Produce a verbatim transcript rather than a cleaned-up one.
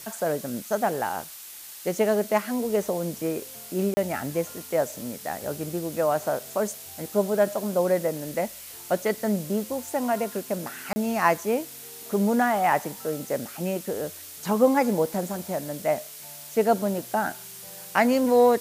학사를 좀 써달라. 근데 제가 그때 한국에서 온 지 일 년이 안 됐을 때였습니다. 여기 미국에 와서 first, 아니, 그거보다 조금 더 오래됐는데 어쨌든 미국 생활에 그렇게 많이 아직 그 문화에 아직도 이제 많이 그 적응하지 못한 상태였는데 제가 보니까 아니 뭐